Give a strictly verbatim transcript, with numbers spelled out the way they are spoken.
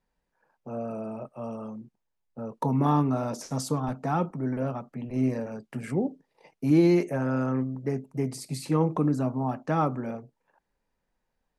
euh, euh, euh, comment euh, s'asseoir à table, leur appeler euh, toujours. Et euh, des, des discussions que nous avons à table